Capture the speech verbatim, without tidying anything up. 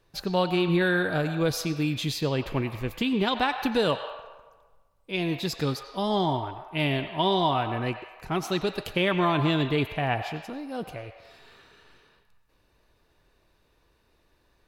Basketball game here. Uh, U S C leads U C L A twenty to fifteen. Now back to Bill. And it just goes on and on. And they constantly put the camera on him and Dave Pasch. It's like, okay.